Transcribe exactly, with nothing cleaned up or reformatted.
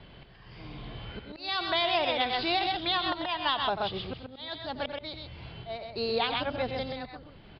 Μια μέρα εργασίας, μια μέρα ανάπαυσης. Σημαίνει ότι θα πρέπει ε, οι άνθρωποι αυτοί να έχουν